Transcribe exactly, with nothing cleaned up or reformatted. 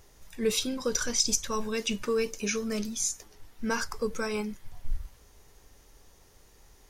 Le film retrace l'histoire vraie du poète et journaliste Mark O'Brien.